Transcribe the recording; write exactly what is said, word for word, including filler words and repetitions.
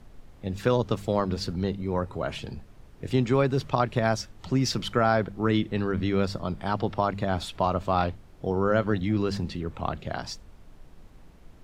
and fill out the form to submit your question. If you enjoyed this podcast, please subscribe, rate, and review us on Apple Podcasts, Spotify, or wherever you listen to your podcast.